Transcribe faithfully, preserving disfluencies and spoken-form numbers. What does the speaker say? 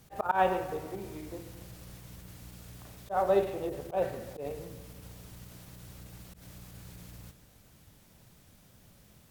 satisfied and believed that salvation is a pleasant thing,